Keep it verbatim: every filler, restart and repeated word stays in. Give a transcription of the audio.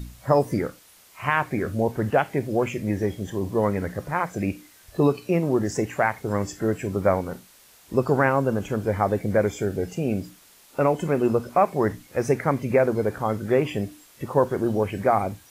healthier, happier, more productive worship musicians who are growing in the capacity to look inward as they track their own spiritual development, look around them in terms of how they can better serve their teams, and ultimately look upward as they come together with a congregation to corporately worship God